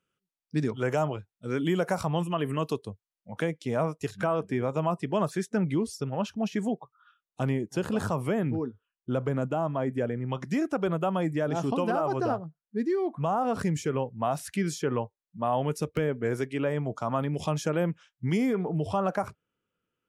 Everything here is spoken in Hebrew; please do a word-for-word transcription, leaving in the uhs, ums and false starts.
בדיוק. לגמרי. אז לי לקח המון זמן לבנות אותו, אוקיי? כי אז תחקרתי, ואז אמרתי, בוא, סיסטם גיוס זה ממש כמו שיווק. אני צריך לכוון לבן אדם האידיאלי, אני מגדיר את הבן אדם האידיאלי שהוא טוב לעבודה. בדיוק. מה הערכים שלו, מה הסקילס שלו, מה הוא מצפה, באיזה גילאים הוא, כמה אני מוכן לשלם, מי מוכן לקחת